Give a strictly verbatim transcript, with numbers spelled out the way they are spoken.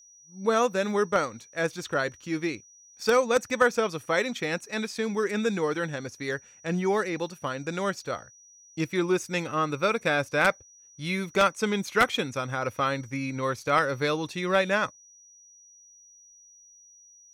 well, then we're boned, as described Q V. So let's give ourselves a fighting chance and assume we're in the Northern Hemisphere and you're able to find the North Star. If you're listening on the Vodacast app, you've got some instructions on how to find the North Star available to you right now.